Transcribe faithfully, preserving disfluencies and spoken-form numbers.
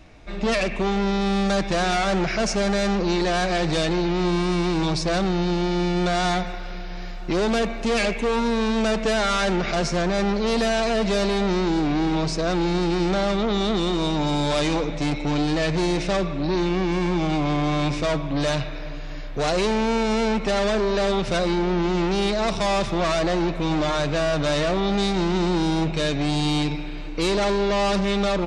يَمَتِّعْكُم مَّتَاعًا حَسَنًا إِلَىٰ أَجَلٍ مُّسَمًّى يُمَتِّعْكُم مَّتَاعًا حَسَنًا إِلَىٰ أَجَلٍ مُّسَمًّى وَيُؤْتِ كُلَّ ذِي فَضْلٍ فَضْلَهُ وَإِن تَوَلَّوْا فَإِنِّي أَخَافُ عَلَيْكُمْ عَذَابَ يَوْمٍ كَبِيرٍ إِلَى اللَّهِ